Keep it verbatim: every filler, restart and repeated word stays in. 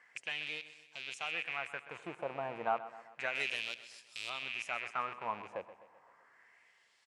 लाएंगे हज़रत साबिक़ हमारे साथ तशरीफ़ फरमा है जनाब जावेद अहमद गामदी साहब। अस्सलाम वालेकुम सर।